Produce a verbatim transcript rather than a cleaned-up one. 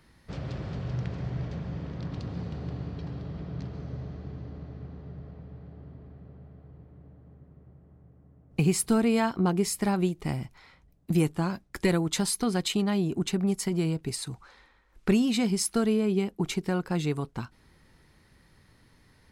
Historia magistra Vitae. Věta, kterou často začínají učebnice dějepisu. Prý, že historie je učitelka života.